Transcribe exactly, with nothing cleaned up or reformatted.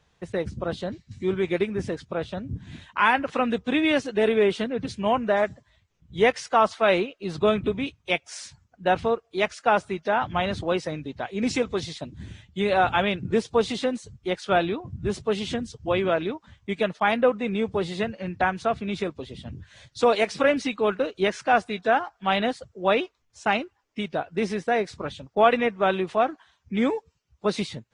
is the expression. You will be getting this expression. And from the previous derivation, it is known that x cos phi is going to be x. Therefore, x cos theta minus y sin theta. Initial position. Uh, I mean, this position's x value, this position's y value. You can find out the new position in terms of initial position. So, x prime is equal to x cos theta minus y sin theta. This is the expression. Coordinate value for new position.